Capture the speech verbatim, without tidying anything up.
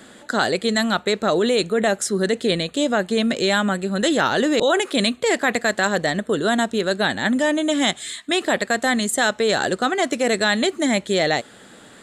කාලෙකින් නම් අපේ පවුලේ ගොඩක් සුහද කෙනෙක්. ඒ වගේම එයා මගේ හොඳ යාළුවෙක්. ඕන කෙනෙක්ට කටකතා හදන්න පුළුවන්. අපි ඒව ගණන් ගන්නේ නැහැ. මේ කටකතා නිසා අපේ යාළුකම නැති කරගන්නෙත් නැහැ කියලයි.